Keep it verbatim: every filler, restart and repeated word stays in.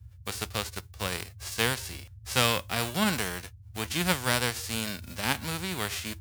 was supposed to play Cersei. So I wondered, would you have rather seen that movie where she